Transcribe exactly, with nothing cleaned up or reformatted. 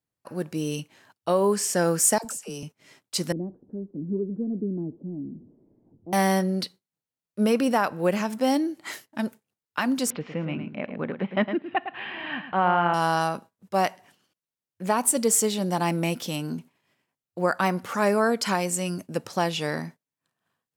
would be oh so sexy to the next person who was going to be my king. And maybe that would have been, I'm I'm just assuming it would have been. uh, but that's a decision that I'm making where I'm prioritizing the pleasure